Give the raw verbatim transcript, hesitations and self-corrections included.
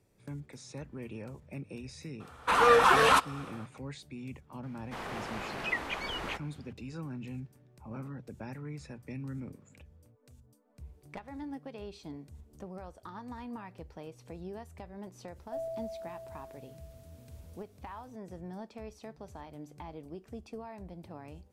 F M cassette radio, and A C. And a four-speed automatic transmission. It comes with a diesel engine, however, the batteries have been removed. Government Liquidation, the world's online marketplace for U S government surplus and scrap property. With thousands of military surplus items added weekly to our inventory,